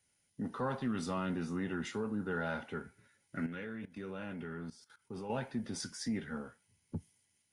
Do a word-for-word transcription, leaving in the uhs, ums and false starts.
McCarthy resigned as leader shortly thereafter, and Larry Gillanders was elected to succeed her.